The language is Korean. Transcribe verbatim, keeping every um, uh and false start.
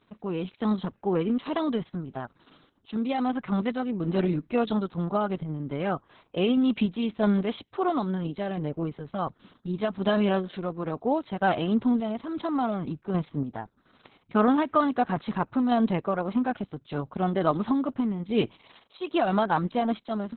했고 예식장도 잡고 웨딩 촬영도 했습니다. 준비하면서 경제적인 문제로 육 개월 정도 동거하게 됐는데요. 애인이 빚이 있었는데 십 퍼센트 넘는 이자를 내고 있어서 이자 부담이라도 줄여보려고 제가 애인 통장에 삼천만 원을 입금했습니다. 결혼할 거니까 같이 갚으면 될 거라고 생각했었죠. 그런데 너무 성급했는지 시기 얼마 남지 않은 시점에서